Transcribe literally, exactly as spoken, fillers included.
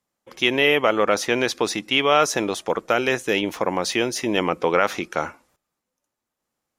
Obtiene valoraciones positivas en los portales de información cinematográfica.